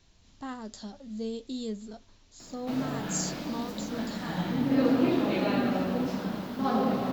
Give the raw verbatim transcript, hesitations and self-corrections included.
But there is so much more to come.